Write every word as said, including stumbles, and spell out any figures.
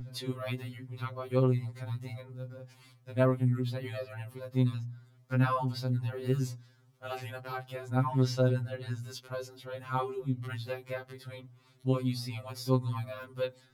to right that you can talk about Yoli and connecting and the, the, the networking groups that you guys are in for Latinas. But now all of a sudden there is a Latina podcast. Now all of a sudden there is this presence, right? How do we bridge that gap between what you see and what's still going on? But